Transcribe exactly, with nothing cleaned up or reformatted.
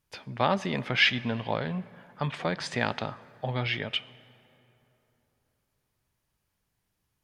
war sie in verschiedenen Rollen am Volkstheater engagiert.